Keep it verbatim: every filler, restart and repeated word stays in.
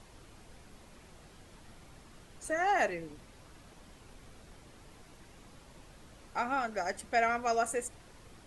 Sério? Aham, tipo, era uma avaliação